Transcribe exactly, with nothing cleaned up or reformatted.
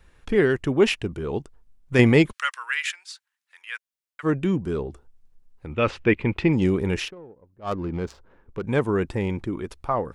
appear to wish to build, they make preparations, and yet never do build, and thus they continue in a show of godliness, but never attain to its power.